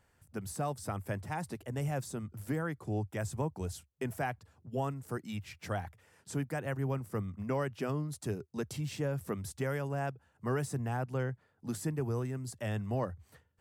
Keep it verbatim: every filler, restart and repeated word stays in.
themselves sound fantastic, and they have some very cool guest vocalists. In fact, one for each track. So we've got everyone from Norah Jones to Letitia from Stereolab, Marissa Nadler, Lucinda Williams, and more.